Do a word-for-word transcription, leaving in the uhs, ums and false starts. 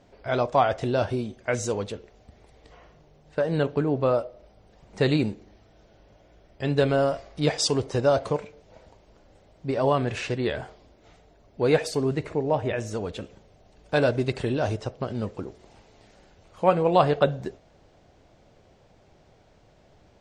على طاعة الله عز وجل، فإن القلوب تلين عندما يحصل التذاكر بأوامر الشريعة ويحصل ذكر الله عز وجل، ألا بذكر الله تطمئن القلوب. إخواني والله قد